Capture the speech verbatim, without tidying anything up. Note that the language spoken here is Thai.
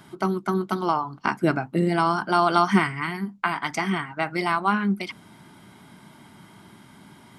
ต้องต้องต้องลองค่ะเผื่อแบบเออเราเราเราหาอ่าอาจจะหาแบบเวลาว่างไป